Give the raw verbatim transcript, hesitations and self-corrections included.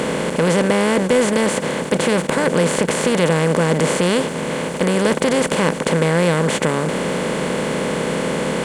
It was a mad business, but you have partly succeeded, I am glad to see." And he lifted his cap to Mary Armstrong.